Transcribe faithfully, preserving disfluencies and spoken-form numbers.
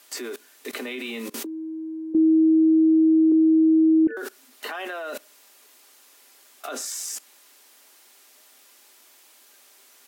to the Canadian. Kind of a